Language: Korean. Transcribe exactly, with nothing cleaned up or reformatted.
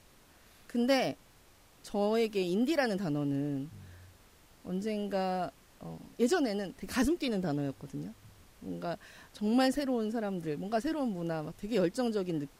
근데 저에게 인디라는 단어는 음. 언젠가 어, 예전에는 되게 가슴 뛰는 단어였거든요. 뭔가 정말 새로운 사람들, 뭔가 새로운 문화, 막 되게 열정적인